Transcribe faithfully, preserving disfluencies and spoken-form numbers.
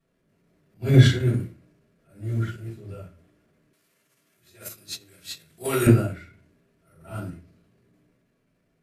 Мы живы, они ушли туда. Взяв на себя все боли наши, раны.